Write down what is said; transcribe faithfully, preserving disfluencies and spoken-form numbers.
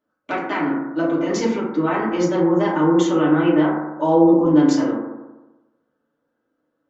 Per tant, la potència fluctuant és deguda a un solenoide o un condensador.